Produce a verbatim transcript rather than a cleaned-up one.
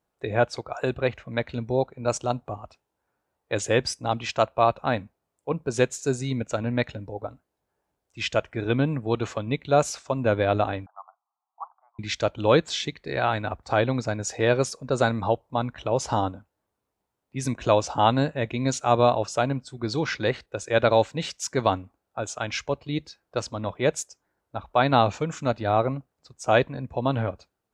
der Herzog Albrecht von Mecklenburg in das Land Barth. Er selbst nahm die Stadt Barth ein und besetzte sie mit seinen Mecklenburgern. Die Stadt Grimmen wurde von Niklas von der Werle eingenommen. In die Stadt Leutz schickte er eine Abteilung seines Heeres unter seinem Hauptmann Klaus Hane. Diesem Klaus Hane erging es aber auf seinem Zuge so schlecht, dass er darauf nichts gewann, als ein Spottlied, das man noch jetzt, nach beinahe fünfhundert Jahren, zu Zeiten in Pommern hört.